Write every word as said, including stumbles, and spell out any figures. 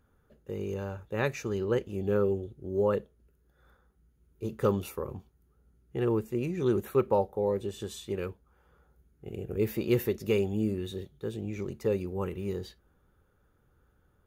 They, uh, they actually let you know what it comes from. You know, with the, usually with football cards, it's just, you know, you know, if, if it's game used, it doesn't usually tell you what it is.